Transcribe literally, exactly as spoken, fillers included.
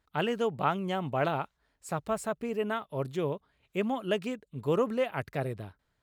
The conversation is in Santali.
ᱟᱞᱮ ᱫᱚ ᱵᱟᱝ ᱧᱟᱢ ᱵᱟᱲᱟᱜ ᱥᱟᱯᱷᱟᱥᱟᱹᱯᱷᱤ ᱨᱮᱱᱟᱜ ᱚᱨᱡᱚ ᱮᱢᱚᱜ ᱞᱟᱹᱜᱤᱫ ᱜᱚᱨᱚᱵ ᱞᱮ ᱟᱴᱠᱟᱨ ᱮᱫᱟ ᱾